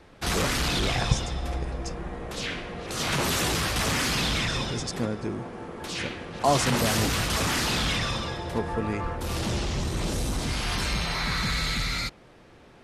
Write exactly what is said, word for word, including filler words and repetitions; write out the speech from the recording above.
Last hit. This is gonna do some awesome damage. Hopefully.